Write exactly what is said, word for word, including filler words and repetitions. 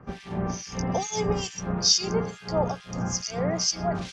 Oh, wait, she didn't go up the stairs. She went